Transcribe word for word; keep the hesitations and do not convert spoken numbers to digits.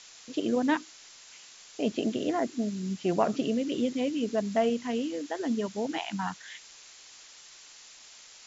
Chị luôn á. Thì chị nghĩ là ừ, chỉ bọn chị mới bị như thế, vì gần đây thấy rất là nhiều bố mẹ mà